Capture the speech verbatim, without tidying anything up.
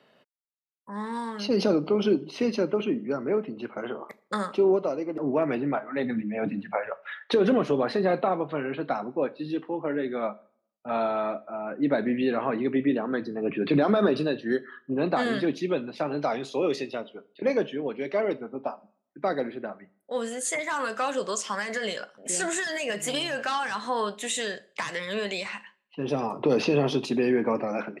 哦。线下的都是线下都是鱼啊，没有顶级牌手。嗯。就我导那个五万美金买入那个里面有顶级牌手。就这么说吧，线下大部分人是打不过 G G Poker 这个呃呃一百 B B， 然后一个 B B 两美金那个局的。就两百美金的局，你能打赢就基本上能打赢所有线下局。嗯、就那个局，我觉得 Garrett 都打，大概率是打不赢。我觉得线上的高手都藏在这里了，是不是那个级别越高，然后就是打的人越厉害？线上对，线上是级别越高，打得很厉害。